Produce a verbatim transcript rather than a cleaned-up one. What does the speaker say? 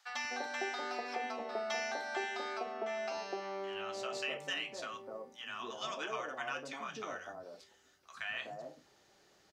You know, so same thing. So, you know, a little bit harder, but not too much harder. Okay?